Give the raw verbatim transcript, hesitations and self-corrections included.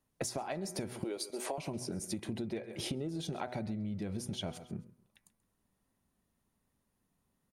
Es war eines der frühesten Forschungsinstitute der Chinesischen Akademie der Wissenschaften.